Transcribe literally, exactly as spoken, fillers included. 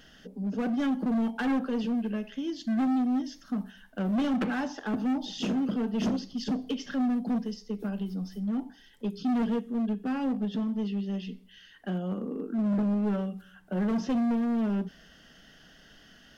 On voit bien comment, à l'occasion de la crise, le ministre euh, met en place, avance sur euh, des choses qui sont extrêmement contestées par les enseignants et qui ne répondent pas aux besoins des usagers. Euh, le, euh, l'enseignement... Euh,